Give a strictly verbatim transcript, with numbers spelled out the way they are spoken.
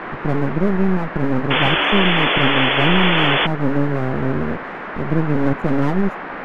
prema drugima, prema drugačijima, prema ženama, kažem, drugim nacionalnostima.